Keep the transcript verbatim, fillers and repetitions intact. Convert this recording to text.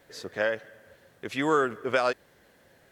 Okay? If you were evaluating